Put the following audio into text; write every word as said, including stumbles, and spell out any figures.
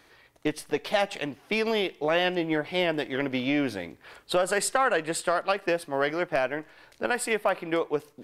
It's the catch and feeling it land in your hand that you're going to be using. So as I start, I just start like this, my regular pattern. Then I see if I can do it with